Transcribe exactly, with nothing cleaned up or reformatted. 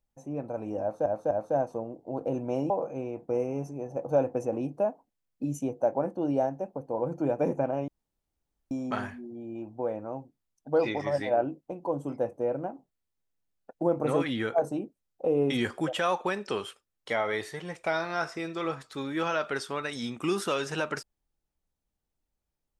Sí, en realidad, o sea, o sea, o sea, son u- el médico eh, puede, sí, o sea, el especialista, y si está con estudiantes, pues todos los estudiantes están ahí. Ah, Y bueno, bueno, sí, por lo sí, sí. general, en consulta externa o en No, y procedimientos yo, así, eh, y yo he escuchado cuentos que a veces le están haciendo los estudios a la persona y incluso a veces la persona